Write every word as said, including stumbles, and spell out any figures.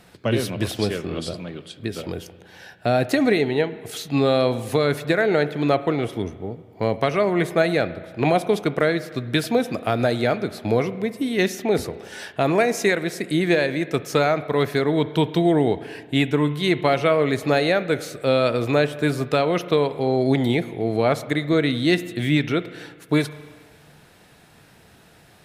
Полезно, бессмысленно, все осознаются. Да. Бессмысленно. Да. Тем временем в, в Федеральную антимонопольную службу пожаловались на Яндекс. Но московское правительство бессмысленно, а на Яндекс, может быть, и есть смысл. Онлайн-сервисы Иви, Авито, Циан, Профи.ру, Тутуру и другие пожаловались на Яндекс, значит, из-за того, что у них, у вас, Григорий, есть виджет в поиск